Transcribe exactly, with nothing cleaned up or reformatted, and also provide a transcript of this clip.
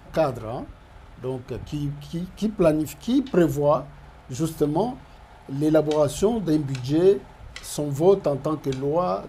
cadre, hein, donc, qui, qui, qui planifie, qui prévoit justement l'élaboration d'un budget, son vote en tant que loi